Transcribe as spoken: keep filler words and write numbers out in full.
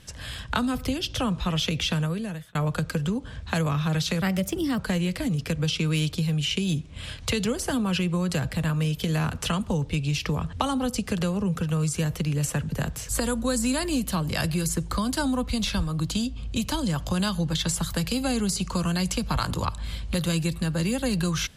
ئەم هەفتەیەش ترامپ هەڕەشەی کشانەوەی لە ڕێکخراوەکە کردو هەروە هەڕەشەی ڕاگەتنی هاوکاریەکانی کرد بە شێوەیەکی هەمیشەیی. تێدرۆس ئاماژەی بەوەدا کە نامەیەکی لە ترامپەوە پێگەیشتووە بەڵام ڕەتیکردەوە ڕوونکردنەوەی زیاتری لەسەر بدات. سەرۆکوەزیرانی ئیتالیا گیۆسپ کۆنتە ئەمڕۆ پێنجشەممە گوتی ئیتالیا قۆناغ و بەشە سەختەکەی ڤایرۆسی کۆڕۆنای تێپەڕاندووە لە دوای گرتنەبەری ڕێگەوش